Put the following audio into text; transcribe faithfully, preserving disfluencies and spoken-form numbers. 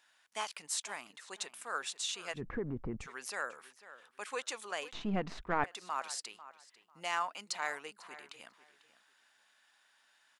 That constraint, which at first she had attributed to reserve, but which of late she had ascribed to modesty, now entirely quitted him.